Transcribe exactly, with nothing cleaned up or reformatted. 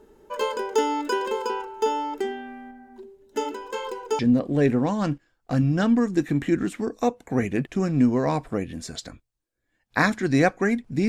And that later on, a number of the computers were upgraded to a newer operating system. After the upgrade, these